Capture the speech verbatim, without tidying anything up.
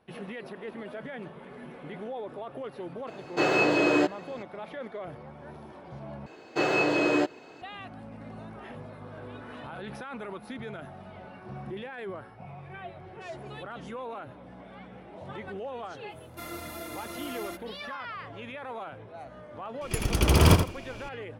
День Сергей Семенович Собянин, Беглова, Колокольцева, Бортникова, Антона, Крашенко, Александрова, Цыбина, Беляева, Воробьева, Беглова, Васильева, Турчак, Неверова, Володя, поддержали.